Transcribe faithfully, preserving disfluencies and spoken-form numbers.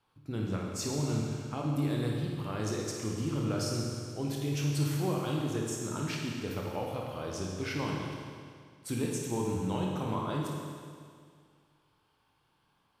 Die Sanktionen haben die Energiepreise explodieren lassen und den schon zuvor angesetzten Anstieg der Verbraucherpreise beschleunigt. Zuletzt wurden neun Komma eins